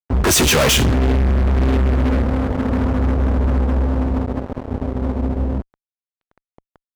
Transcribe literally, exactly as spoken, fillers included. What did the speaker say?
the situation.